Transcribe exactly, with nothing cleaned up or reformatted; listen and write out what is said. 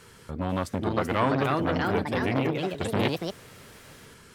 Но у нас нет бэкграунда, нам нет денег.